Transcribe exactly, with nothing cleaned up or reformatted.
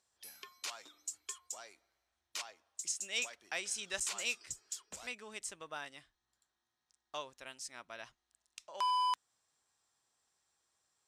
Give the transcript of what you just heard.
Wipe, wipe, wipe. Snake! I see the snake! Ba't may guhit sa baba niya? Oh, trans nga pala. Oh!